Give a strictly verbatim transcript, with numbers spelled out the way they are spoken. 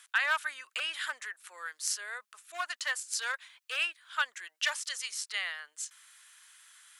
I offer you eight hundred for him, sir. Before the test, sir. Eight hundred, just as he stands.